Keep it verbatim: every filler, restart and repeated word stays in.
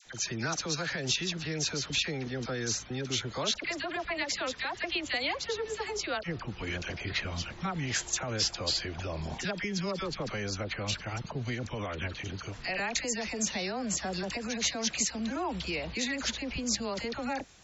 Na to zachęcić, więcej osób sięgnie, to jest nieduży koszt. To jest dobra, fajna książka, w takiej cenie, czy żeby zachęciła? Nie kupuję takich książek. Mam ich całe stosy w domu. Za pięć złotych co to jest za książka? Kupuję poważnie tylko. Raczej zachęcająca, dlatego że książki są drogie. Jeżeli kosztuje pięć złotych, to warto.